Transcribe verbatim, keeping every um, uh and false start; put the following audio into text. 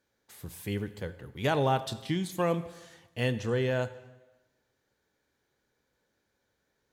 for favorite character. We got a lot to choose from. Andrea